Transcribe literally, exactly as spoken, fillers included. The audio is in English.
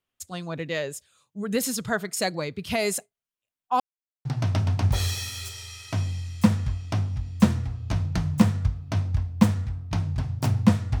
explain what it is. This is a perfect segue because all